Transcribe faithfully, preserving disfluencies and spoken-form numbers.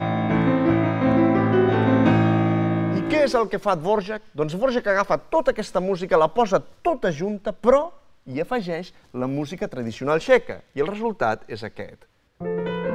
I què és el que fa Dvořák? Doncs Dvořák agafa tota aquesta música, la posa tota junta, però hi afegeix la música tradicional txeca. I el resultat és aquest.